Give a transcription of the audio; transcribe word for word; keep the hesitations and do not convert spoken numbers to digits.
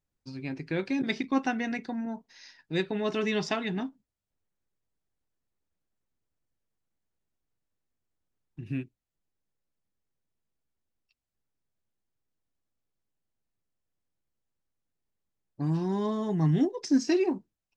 Gigante. Creo que en México también hay como, hay como otros dinosaurios, ¿no? Ujú. Oh, mamuts, ¿en serio?